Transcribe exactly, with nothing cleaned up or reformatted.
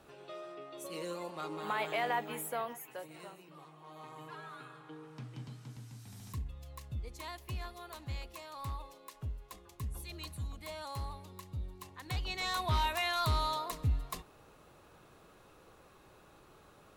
my L A B songs dot com. The Jeffy are gonna make it all. See me today, oh. I'm making it warrior.